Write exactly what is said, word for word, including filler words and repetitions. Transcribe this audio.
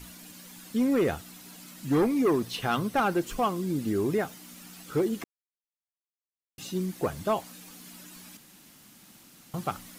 因为啊，拥有强大的创意流量和一个新管道想法